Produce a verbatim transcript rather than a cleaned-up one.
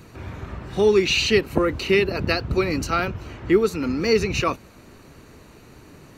Holy shit, for a kid at that point in time, he was an amazing shot.